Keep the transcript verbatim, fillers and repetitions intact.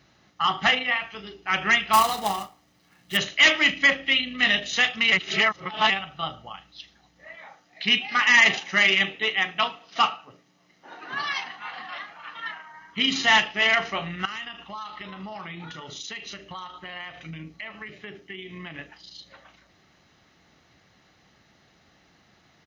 I'll pay you after the, I drink all I want. Just every fifteen minutes, set me a share of a can of Budweiser. Keep my ashtray empty and don't fuck with it. He sat there from nine o'clock in the morning till six o'clock that afternoon, every fifteen minutes.